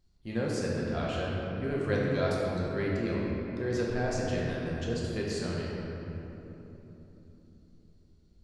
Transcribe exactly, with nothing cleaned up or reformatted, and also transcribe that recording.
You know, said Natasha, you have read the Gospels a great deal. There is a passage in them that just fits Sonia.